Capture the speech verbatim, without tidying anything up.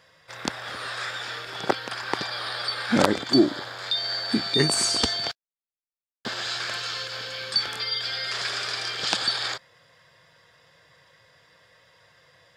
Alright, ooh. Eat this.